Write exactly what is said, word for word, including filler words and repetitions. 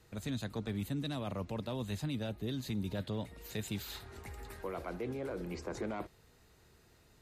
Gracias a COPE, Vicente Navarro, portavoz de Sanidad del sindicato CECIF. Con la pandemia, la Administración ha